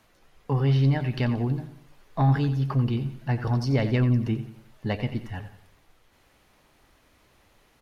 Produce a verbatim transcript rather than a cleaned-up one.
Originaire du Cameroun, Henri Dikongué a grandi à Yaoundé, la capitale.